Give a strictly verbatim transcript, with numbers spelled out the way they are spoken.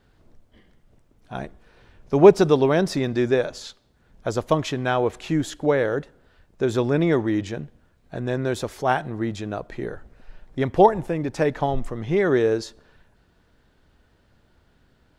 All right? The widths of the Lorentzian do this. As a function now of q squared, there's a linear region, and then there's a flattened region up here. The important thing to take home from here is